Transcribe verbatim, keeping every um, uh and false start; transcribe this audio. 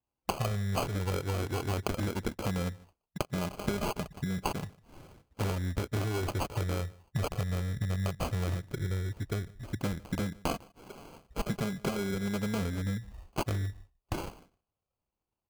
I'm not gonna let like it like it it kinda not this, you know, so um but it really just kinda just kinda you know not to limit it, you know, if you don't if you don't if you don't if you don't go then you never know, you know. Um